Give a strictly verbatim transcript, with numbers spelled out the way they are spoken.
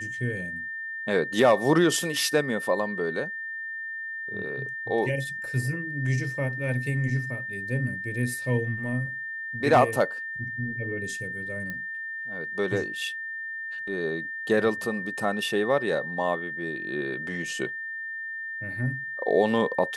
gözüküyor yani. Evet ya, vuruyorsun işlemiyor falan böyle. Hı hı. Ee, o Gerçi kızın gücü farklı, erkeğin gücü farklıydı değil mi? Biri savunma, biri biri atak. hücumda böyle şey yapıyordu aynen. Evet Güç. böyle ş- e, Geralt'ın bir tane şey var ya, mavi bir e, büyüsü. Hı hı. Onu